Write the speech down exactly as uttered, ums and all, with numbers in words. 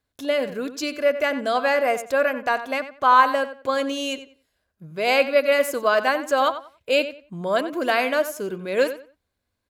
कितलें रुचीक रे त्या नव्या रॅस्टोरंटांतलें पालक पनीर. वेगवेगळ्या सुवादांचो एक मनभुलायणो सुरमेळच.